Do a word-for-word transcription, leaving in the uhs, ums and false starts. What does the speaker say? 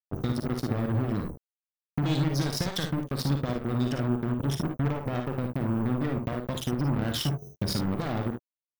Em dois mil e dezessete, a computação para o planejamento da infraestrutura data da reunião ambiental passou de março, essa nova área,